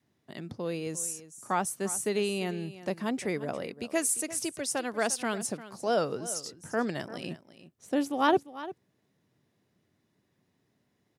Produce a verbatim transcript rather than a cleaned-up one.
employees across the city and the country, really, because sixty percent of restaurants have closed permanently. So there's a lot of